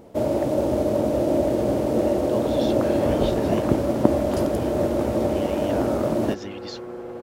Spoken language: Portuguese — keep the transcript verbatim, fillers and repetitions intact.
Todos os surfistas aí. E aí, a desejo disso.